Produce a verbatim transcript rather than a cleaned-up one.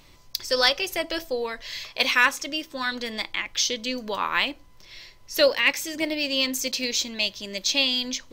So like I said before, it has to be formed and the X should do Y. So X is going to be the institution making the change,